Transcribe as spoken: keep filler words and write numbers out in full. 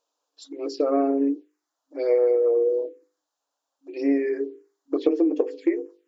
مثلا آه، دي بصورة المطففين.